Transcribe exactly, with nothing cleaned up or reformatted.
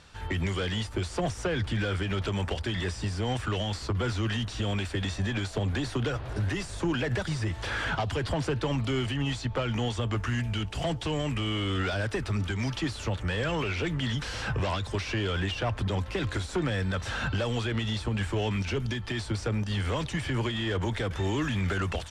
Une nouvelle liste sans celle qu'il avait notamment portée il y a six ans. Florence Basoli qui a en effet décidé de s'en désolidariser. Après trente-sept ans de vie municipale, dans un peu plus de trente ans de, à la tête de Moutier-Chantemerle, Jacques Billy va raccrocher l'écharpe dans quelques semaines. La onzième édition du forum Job d'été ce samedi vingt-huit février à Bocapole. Une belle opportunité